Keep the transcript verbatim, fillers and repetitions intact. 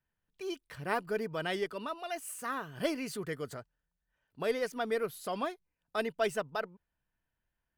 यति खराब गरी बनाइएकोमा मलाई साह्रै रिस उठेको छ। मैले यसमा मेरो समय अनि पैसा बर्बाद